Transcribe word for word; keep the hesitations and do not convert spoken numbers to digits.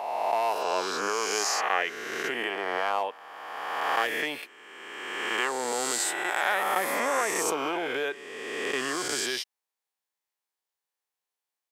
all nervous. I couldn't get it out. I think there were moments, I feel like it's a little bit in your position.